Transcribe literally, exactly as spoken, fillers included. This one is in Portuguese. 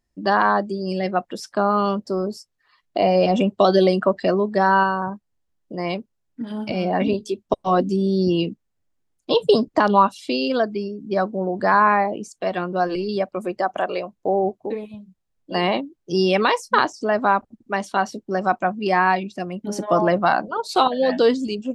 de levar para os cantos, é, a gente pode ler em qualquer lugar, né? É, a Aham. gente pode, enfim, estar numa fila de, de algum lugar, esperando ali e aproveitar para ler um pouco, Sim. né? E é mais fácil levar, mais fácil levar para viagens também, que você pode Nossa, levar não só um ou é. dois livros